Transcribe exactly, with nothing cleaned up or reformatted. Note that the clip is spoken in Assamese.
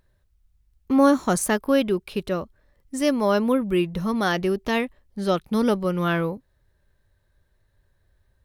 মই সঁচাকৈয়ে দুঃখিত যে মই মোৰ বৃদ্ধ মা দেউতাৰ যত্ন ল'ব নোৱাৰো।